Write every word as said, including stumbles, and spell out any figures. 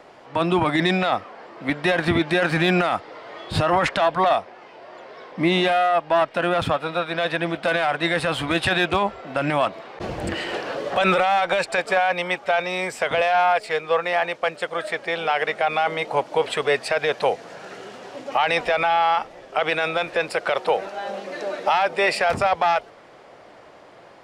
बंधू भगिनींना, विद्यार्थी विद्यार्थिनींना, सर्व स्टाफला मी या बहात्तरव्या स्वातंत्र्य दिनाच्या निमित्ताने हार्दिक अशा शुभेच्छा देतो. धन्यवाद. पंधरा ऑगस्टच्या निमित्ताने सगळ्या शेंदुर्णी आणि पंचक्रोशीतील नागरिकांना मी खूप खूप शुभेच्छा देतो आणि त्यांना अभिनंदन त्यांचं करतो. आज देशाचा बा